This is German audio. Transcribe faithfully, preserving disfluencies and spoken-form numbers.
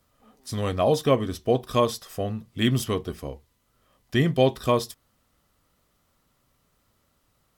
zur neuen Ausgabe des Podcasts von Lebenswert T V, dem Podcast